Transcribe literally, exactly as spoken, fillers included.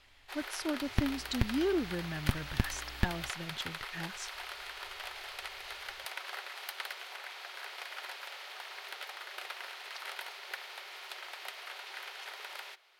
What sort of things do you remember best? Alice ventured to ask.